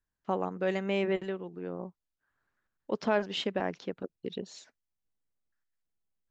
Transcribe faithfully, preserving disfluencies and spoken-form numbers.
falan böyle meyveler oluyor. O tarz bir şey belki yapabiliriz.